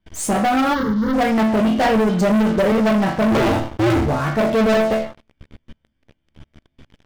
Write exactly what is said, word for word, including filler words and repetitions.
ಸದಾ ಋತುಗಳನ್ನ ಕಲಿತಾ ಇರೋ ಜನರು ಬೆರಳುಗಳನ್ನ ಕಂಡು ವಾಕಕ್ಕೆ ಬರುತ್ತೆ.